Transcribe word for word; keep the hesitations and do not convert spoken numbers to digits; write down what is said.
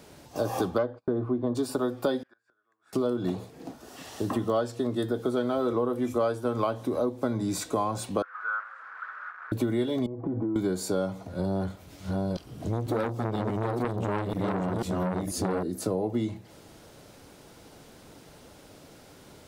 at the back. So if we can just rotate slowly, that you guys can get it, because I know a lot of you guys don't like to open these cars, but, uh, but you really need to do this. Uh, uh, uh, you need to open them, you need to enjoy it. You know, it's, uh, it's a hobby.